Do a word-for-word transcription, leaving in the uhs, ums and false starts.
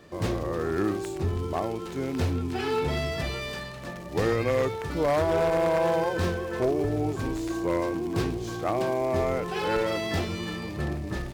It's a mountain when a cloud holds the sunshine in.